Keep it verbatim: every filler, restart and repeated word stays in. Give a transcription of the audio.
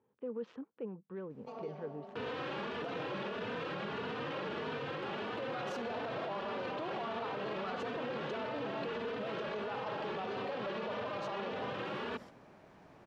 There was something brilliant in her lucidity.